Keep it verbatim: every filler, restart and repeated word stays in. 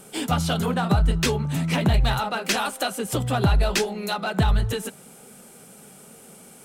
War schon unerwartet dumm, kein Nightmare, aber krass, das ist Suchtverlagerung, aber damit ist es